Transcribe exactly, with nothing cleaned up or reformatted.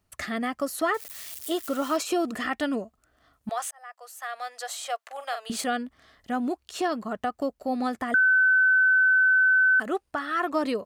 खानाको स्वाद एक रहस्योद्घाटन हो, मसलाको सामञ्जस्यपूर्ण मिश्रण र मुख्य घटकको कोमलताले पार गऱ्यो।